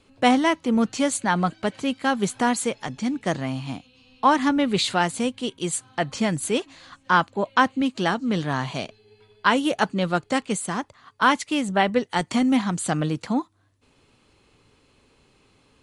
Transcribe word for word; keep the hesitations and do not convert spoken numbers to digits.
पहला तिमोथियस नामक पत्री का विस्तार से अध्ययन कर रहे हैं और हमें विश्वास है कि इस अध्ययन से आपको आत्मिक लाभ मिल रहा है। आइए अपने वक्ता के साथ आज के इस बाइबल अध्ययन में हम सम्मिलित हों।